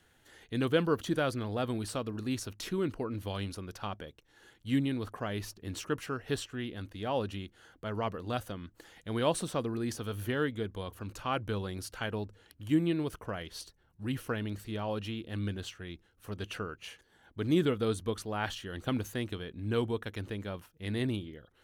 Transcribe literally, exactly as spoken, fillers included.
In November of two thousand eleven, we saw the release of two important volumes on the topic, Union with Christ in Scripture, History, and Theology by Robert Letham, and we also saw the release of a very good book from Todd Billings titled Union with Christ, Reframing Theology and Ministry for the Church. But neither of those books last year, and come to think of it, no book I can think of in any year